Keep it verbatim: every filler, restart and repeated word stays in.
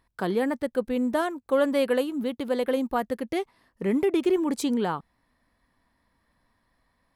கல்யாணத்துக்குப் பின் தான் குழந்தைகளையும் வீட்டு வேலைகளையும் பாத்துக்கிட்டு ரெண்டு டிகிரி முடிச்சீங்களா?